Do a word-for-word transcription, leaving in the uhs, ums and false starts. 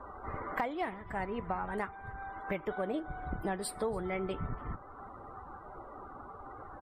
కళ్యాణకారి భావన పెట్టుకొని నడుస్తూ ఉండండి.